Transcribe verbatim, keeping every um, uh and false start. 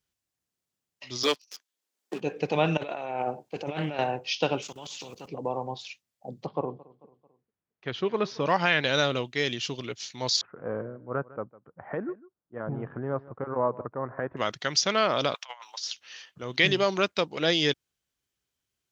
بالضبط. أنت تتمنى بقى تتمنى تشتغل في مصر والّا تطلع برّه مصر بعد التخرُّج؟ كشغل الصراحة يعني أنا لو جالي شغل في مصر آآ مُرتّب حلو، يعني إمم. يخلّيني أستقر وأقدر أكوّن حياتي بعد كام سنة، لأ طبعًا مصر. لو جالي إمم. بقى مُرتّب قليل